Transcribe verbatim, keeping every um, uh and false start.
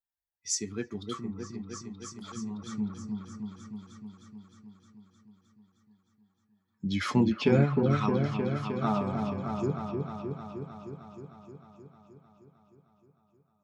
Et c'est vrai pour tous les du fond du cœur,